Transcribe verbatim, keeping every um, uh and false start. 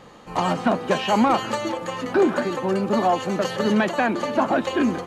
Azad yaşamak, kırk yıl boyunduruk altında sürünmekten daha üstündür.